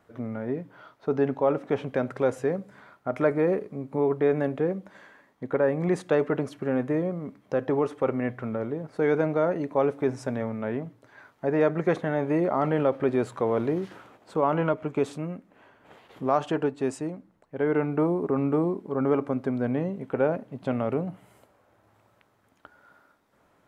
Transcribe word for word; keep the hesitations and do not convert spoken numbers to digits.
ఉన్నాయి. సో దీని qualification tenth క్లాసే. అట్లాగే ఇంకొకటి ఏంటంటే ఇక్కడ ఇంగ్లీష్ టైప్ రైటింగ్ స్పీడ్ అనేది థర్టీ వర్డ్స్ పర్ మినిట్ ఉండాలి. సో ఈ విధంగా ఈ క్వాలిఫికేషన్స్ అనేవి ఉన్నాయి. అయితే అప్లికేషన్ అనేది ఆన్లైన్లో అప్లై చేసుకోవాలి. So online application last date వచ్చేసి ఇరవై రెండు రెండు రెండు వేల పంతొమ్మిది అని ఇక్కడ ఇచ్చున్నారు.